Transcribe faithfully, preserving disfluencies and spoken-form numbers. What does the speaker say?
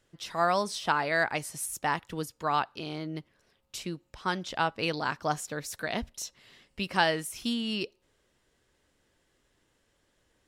Charles Shire, I suspect, was brought in to punch up a lackluster script because he